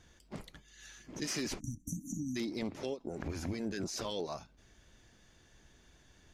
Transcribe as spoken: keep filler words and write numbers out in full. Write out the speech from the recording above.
This is the important with wind and solar.